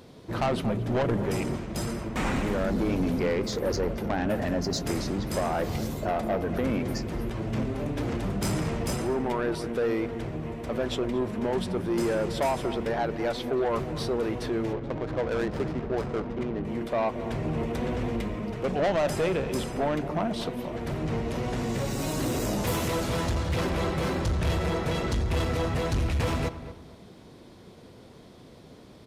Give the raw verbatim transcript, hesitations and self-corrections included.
Cosmic Watergate. We are being engaged as a planet and as a species by uh, other beings. Rumor is that they eventually moved most of the uh, saucers that they had at the S four facility to something called Area sixty-four thirteen in Utah. But all that data is born classified.